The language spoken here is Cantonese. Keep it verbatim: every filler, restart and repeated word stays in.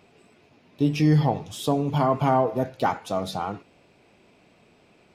啲豬紅鬆泡泡一夾就散